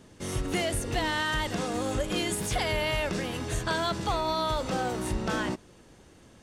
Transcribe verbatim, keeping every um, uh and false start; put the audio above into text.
This battle is tearing up all of my